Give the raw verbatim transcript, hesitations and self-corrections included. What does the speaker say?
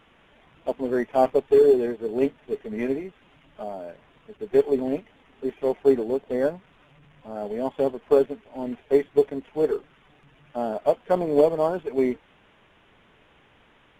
Up on the very top up there, there's a link to the communities. Uh, it's a bit dot L Y link. Please feel free to look there. Uh, we also have a presence on Facebook and Twitter. Uh, upcoming webinars that we